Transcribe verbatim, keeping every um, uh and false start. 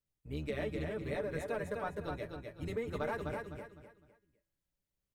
நீங்க வேற ரெஸ்டாரண்ட் பாத்துக்கோங்க, இனிமே இங்க வராதீங்க.